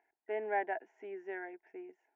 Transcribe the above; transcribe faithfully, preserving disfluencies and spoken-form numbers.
Bin red at C zero, please.